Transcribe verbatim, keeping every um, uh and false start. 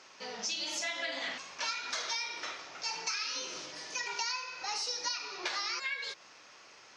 சீவி ஸ்டார்ட் பண்ணுங்க.